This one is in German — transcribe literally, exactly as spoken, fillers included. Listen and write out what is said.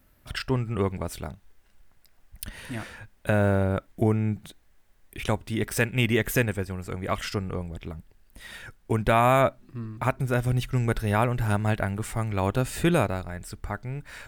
acht Stunden irgendwas lang. Ja. Äh, und ich glaube, die Extended, nee, die Extended-Version ist irgendwie acht Stunden irgendwas lang. Und da hm. hatten sie einfach nicht genug Material und haben halt angefangen, lauter Filler da reinzupacken,